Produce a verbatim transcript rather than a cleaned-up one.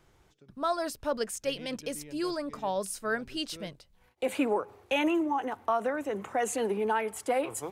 Mueller's public statement is fueling calls for impeachment. If he were anyone other than President of the United States, uh-huh.